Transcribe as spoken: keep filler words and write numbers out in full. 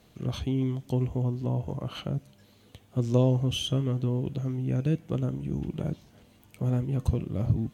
رحیم. قل هو الله احد الله الصمد لم یلد ولم یولد ولم یکن له